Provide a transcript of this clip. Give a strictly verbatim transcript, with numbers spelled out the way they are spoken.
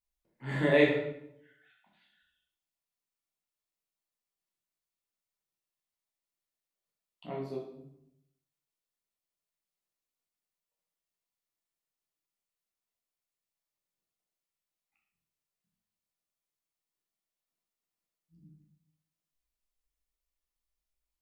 أيوه. آه بالضبط.